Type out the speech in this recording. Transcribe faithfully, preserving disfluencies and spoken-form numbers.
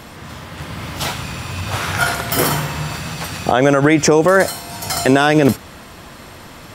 I'm going to reach over and now I'm going to